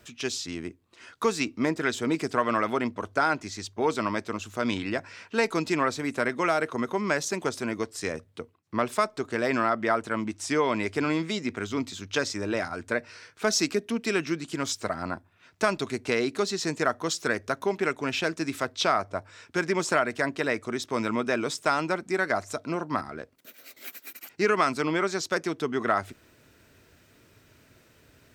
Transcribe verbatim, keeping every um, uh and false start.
successivi. Così, mentre le sue amiche trovano lavori importanti, si sposano, mettono su famiglia, lei continua la sua vita regolare come commessa in questo negozietto. Ma il fatto che lei non abbia altre ambizioni e che non invidi i presunti successi delle altre fa sì che tutti la giudichino strana, tanto che Keiko si sentirà costretta a compiere alcune scelte di facciata per dimostrare che anche lei corrisponde al modello standard di ragazza normale. Il romanzo ha numerosi aspetti autobiografici